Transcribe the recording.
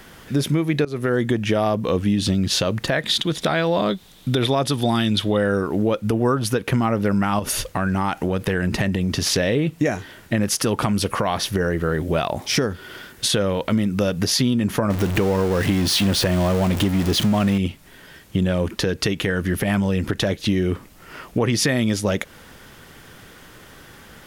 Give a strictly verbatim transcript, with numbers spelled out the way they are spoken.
This movie does a very good job of using subtext with dialogue. There's lots of lines where what the words that come out of their mouth are not what they're intending to say. Yeah. And it still comes across very, very well. Sure. So, I mean, the the scene in front of the door where he's, you know, saying, well, I want to give you this money, you know, to take care of your family and protect you. What he's saying is like,